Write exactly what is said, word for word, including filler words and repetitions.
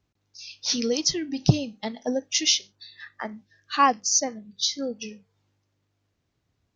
He later became an electrician and had seven children.